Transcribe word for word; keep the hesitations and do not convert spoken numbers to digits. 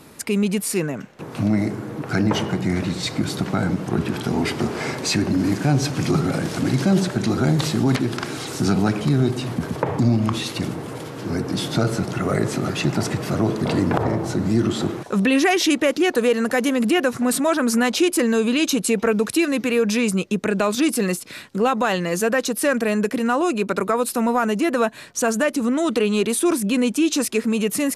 медицины. Мы, конечно, категорически выступаем против того, что сегодня американцы предлагают. Американцы предлагают сегодня заблокировать иммунную систему. В этой ситуации открывается вообще, так сказать, ворота для инфекций, вирусов. В ближайшие пять лет, уверен академик Дедов, мы сможем значительно увеличить и продуктивный период жизни, и продолжительность. Глобальная задача Центра эндокринологии под руководством Ивана Дедова – создать внутренний ресурс генетических медицинских